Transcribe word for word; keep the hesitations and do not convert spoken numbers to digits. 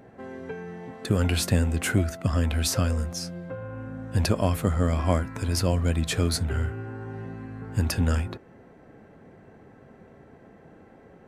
to understand the truth behind her silence, and to offer her a heart that has already chosen her, and tonight,